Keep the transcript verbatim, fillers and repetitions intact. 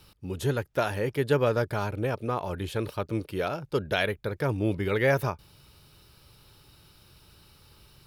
مجھے لگتا ہے کہ جب اداکار نے اپنا آڈیشن ختم کیا تو ڈائریکٹر کا منہ بگڑ گیا تھا۔